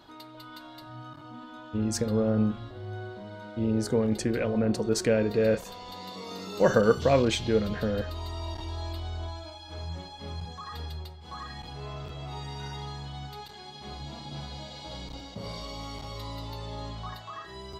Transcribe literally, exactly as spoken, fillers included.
He's gonna run. He's going to elemental this guy to death. Or her. Probably should do it on her.